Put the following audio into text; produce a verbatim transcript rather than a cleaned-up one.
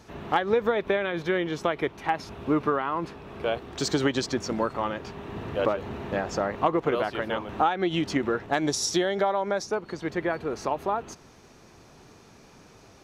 I live right there, and I was doing just like a test loop around. Okay. Just because we just did some work on it. Gotcha. But yeah, sorry. I'll go put what it back right now. I'm a YouTuber, and the steering got all messed up because we took it out to the salt flats.